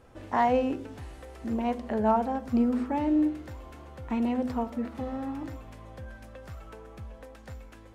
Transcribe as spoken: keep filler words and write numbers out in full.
I met a lot of new friends I never talked before.